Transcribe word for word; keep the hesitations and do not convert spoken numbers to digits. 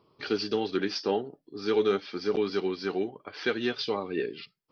résidence de l'Estang, zéro neuf, zéro zéro zéro à Ferrières-sur-Ariège